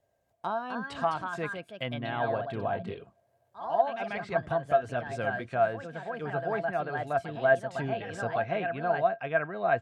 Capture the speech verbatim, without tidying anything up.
I'm, I'm toxic, toxic, and, and now what do I do? All, I'm actually I'm pumped about this episode because it was a voicemail that was left that led to this. Of like, hey, you know what? I got to realize